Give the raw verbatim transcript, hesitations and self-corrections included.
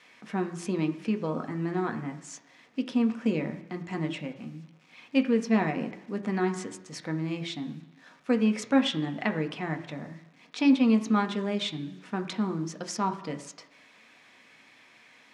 from seeming feeble and monotonous, became clear and penetrating. It was varied with the nicest discrimination, for the expression of every character, changing its modulation from tones of softest